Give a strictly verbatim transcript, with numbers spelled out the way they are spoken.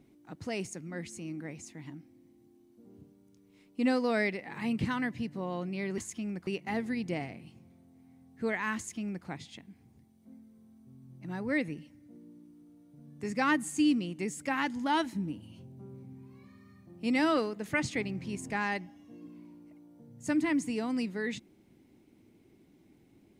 a place of mercy and grace for him. You know, Lord, I encounter people nearly asking the every day who are asking the question, am I worthy? Does God see me? Does God love me? You know, the frustrating piece, God, sometimes the only version